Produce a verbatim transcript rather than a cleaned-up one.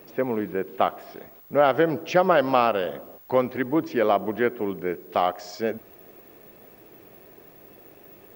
sistemului de taxe. Noi avem cea mai mare contribuție la bugetul de taxe.